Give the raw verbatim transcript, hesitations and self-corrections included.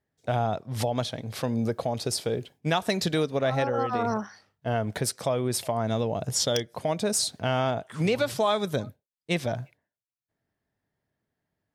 uh, vomiting from the Qantas food. Nothing to do with what I had already, because um, Chloe was fine otherwise. So Qantas, uh, never fly with them, ever.